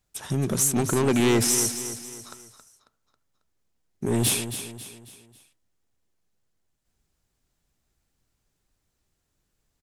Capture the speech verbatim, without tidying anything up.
فاهم، بس ممكن اقول لك يس. ماشي.